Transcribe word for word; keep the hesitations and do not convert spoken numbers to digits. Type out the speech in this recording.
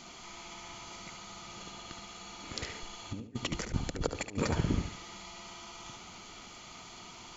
Мультик про котенка.